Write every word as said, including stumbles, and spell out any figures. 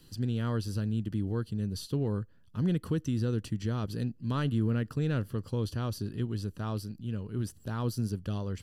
as many hours as I need to be working in the store, I'm going to quit these other two jobs. And mind you, when I'd clean out for a closed house, it was a thousand, you know, it was thousands of dollars